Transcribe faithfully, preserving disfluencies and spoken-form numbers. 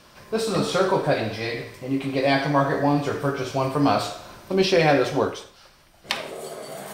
This is a circle cutting jig, and you can get aftermarket ones or purchase one from us. Let me show you how this works.